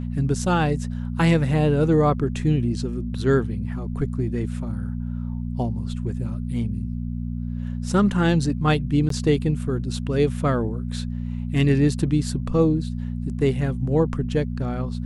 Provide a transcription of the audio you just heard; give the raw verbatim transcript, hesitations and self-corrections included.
And besides, I have had other opportunities of observing how quickly they fire, almost without aiming. Sometimes it might be mistaken for a display of fireworks, and it is to be supposed that they have more projectiles